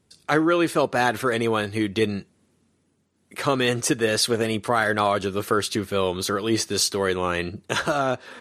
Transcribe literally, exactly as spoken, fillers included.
I really felt bad for anyone who didn't come into this with any prior knowledge of the first two films, or at least this storyline. Uh,